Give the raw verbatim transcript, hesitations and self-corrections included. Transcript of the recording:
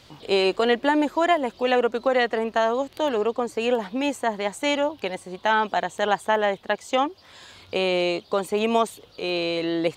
Eh, con el plan Mejoras, la Escuela Agropecuaria de treinta de agosto logró conseguir las mesas de acero que necesitaban para hacer la sala de extracción. Eh, conseguimos el